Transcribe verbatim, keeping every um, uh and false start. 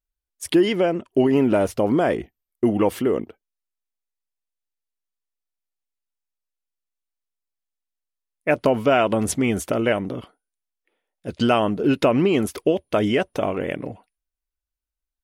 Skriven och inläst av mig, Olof Lund. Ett av världens minsta länder. Ett land utan minst åtta jättearenor.